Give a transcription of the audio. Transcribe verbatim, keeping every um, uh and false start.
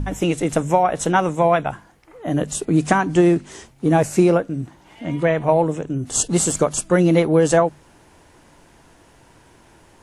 I think it's, it's a vi it's another Viber, and it's you can't do, you know, feel it and, and grab hold of it, and this has got spring in it, whereas our